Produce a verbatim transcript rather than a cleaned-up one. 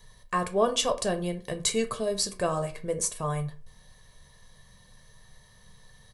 Add one chopped onion and two cloves of garlic minced fine.